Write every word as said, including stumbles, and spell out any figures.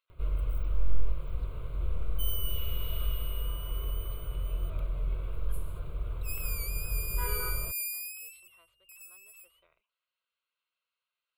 Further medication has become unnecessary.